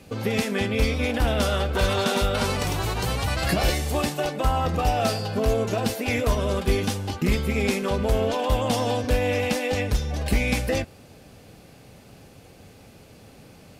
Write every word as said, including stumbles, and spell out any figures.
Di meninata, kaj tvojta baba koga ti odiš i tino mome, ki te